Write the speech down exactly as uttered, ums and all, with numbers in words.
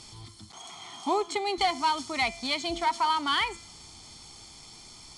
Último intervalo por aqui, a gente vai falar mais